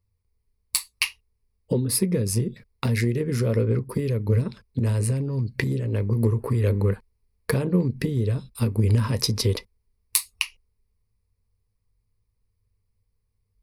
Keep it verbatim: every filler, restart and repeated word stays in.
Omutsigazi ajwaire ebijwaro birikwiragura naazaana omupiira nagwo gurikwiragura kandi omupiira agwine aha kigyere.